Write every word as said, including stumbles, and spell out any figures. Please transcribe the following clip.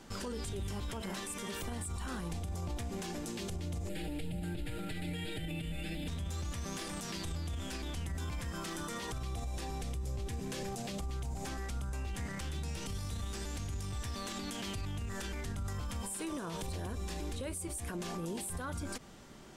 quality of their products for the first time. Soon after, Joseph's company started to